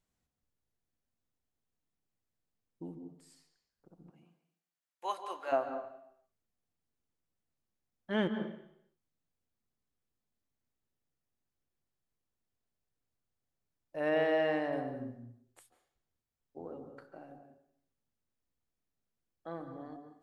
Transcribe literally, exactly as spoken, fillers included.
Putz, calma aí. Portugal. Hum. É... Pô, cara. Aham.